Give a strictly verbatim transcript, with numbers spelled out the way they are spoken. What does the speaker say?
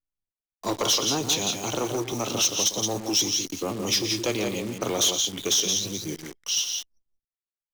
El personatge ha rebut una resposta molt positiva majoritàriament per les publicacions de videojocs.